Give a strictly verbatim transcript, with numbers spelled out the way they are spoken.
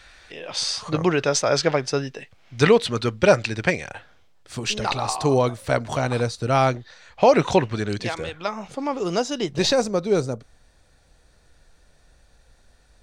Yes. Du borde testa, jag ska faktiskt ha dit dig. Det låter som att du har bränt lite pengar. Första ja. klasståg, femstjärnig restaurang. Har du koll på dina utgifter? Ja, men ibland får man väl unna sig lite. Det känns som att du är en sån här